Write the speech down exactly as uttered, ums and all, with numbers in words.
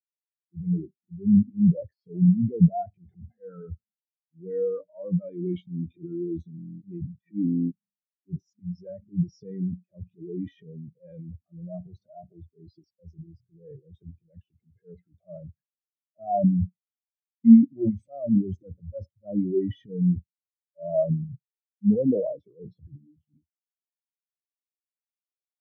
within, within the index. So when we go back and compare where our valuation indicator is in maybe two, it's exactly the same calculation and on an apples to apples basis as it is today, right? So we can actually compare through time. Um, the, what we found was that the best valuation um, normalizer, right? So